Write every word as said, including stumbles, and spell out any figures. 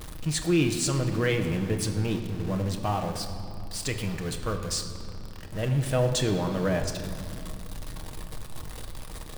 He squeezed some of the gravy and bits of meat into one of his bottles, sticking to his purpose. Then he fell to on the rest.